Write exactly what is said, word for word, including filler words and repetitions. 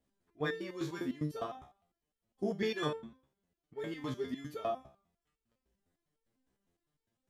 when he was with Utah? Who beat him when he was with Utah?